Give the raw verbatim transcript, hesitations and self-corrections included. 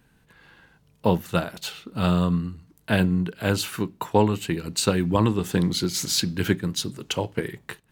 of that. Um, and as for quality, I'd say one of the things is the significance of the topic.